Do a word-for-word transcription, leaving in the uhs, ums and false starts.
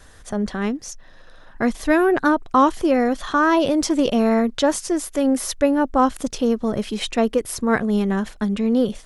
sometimes, are thrown up off the earth high into the air just as things spring up off the table if you strike it smartly enough underneath.